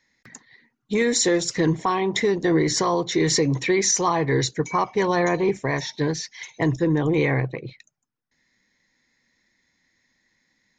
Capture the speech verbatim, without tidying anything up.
Users can fine-tune the results using three sliders for popularity, freshness, and familiarity.